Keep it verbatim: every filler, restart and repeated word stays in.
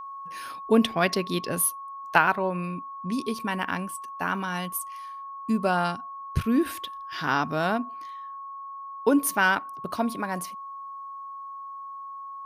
Und heute geht es darum, wie ich meine Angst damals überprüft habe. Und zwar bekomme ich immer ganz viel